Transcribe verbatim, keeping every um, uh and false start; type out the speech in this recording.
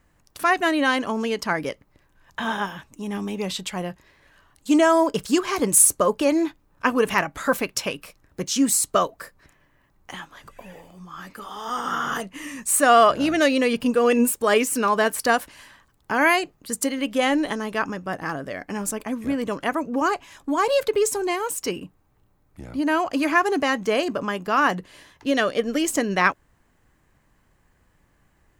five ninety-nine only at Target. Uh, you know, maybe I should try to... You know, if you hadn't spoken, I would have had a perfect take. But you spoke. And I'm like, oh my God. So yeah. Even though, you know, you can go in and splice and all that stuff... All right, just did it again, and I got my butt out of there. And I was like, I really yeah. don't ever... Why Why do you have to be so nasty? Yeah. You know, you're having a bad day, but my God, you know, at least in that...